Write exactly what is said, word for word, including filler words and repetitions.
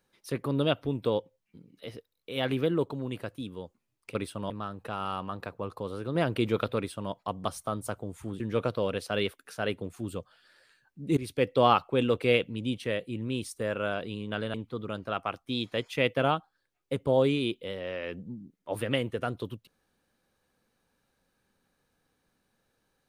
Secondo me appunto è, è a livello comunicativo che sono, manca, manca qualcosa. Secondo me anche i giocatori sono abbastanza confusi. Un giocatore sarei, sarei confuso rispetto a quello che mi dice il mister in allenamento durante la partita, eccetera, e poi eh, ovviamente tanto tutti